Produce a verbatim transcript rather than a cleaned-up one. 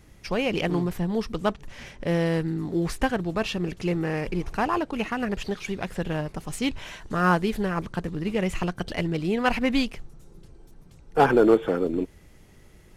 شويه لانه م. ما فهموش بالضبط واستغربوا برشا من الكلام اللي تقال. على كل حال نحن باش نناقشوا فيه باكثر تفاصيل مع ضيفنا عبد القادر بودريقه رئيس حلقه الالماليين. مرحبا بك. اهلا وسهلا.